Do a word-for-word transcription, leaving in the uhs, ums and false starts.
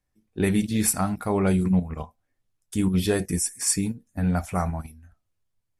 Leviĝis ankaŭ la junulo, kiu ĵetis sin en la flamojn.